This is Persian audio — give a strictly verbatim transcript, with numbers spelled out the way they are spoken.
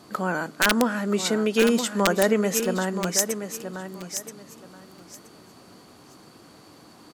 کنن، اما همیشه میگه هیچ مادری مثل من نیست.